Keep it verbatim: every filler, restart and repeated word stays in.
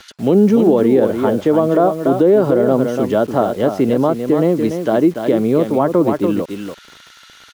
Manju warrior हांचे वांगडा उदयहरणम सुजाथा ह्या सिनेमांत तिणें विस्तारीत कॅमियोंत वांटो घेतिल्लो.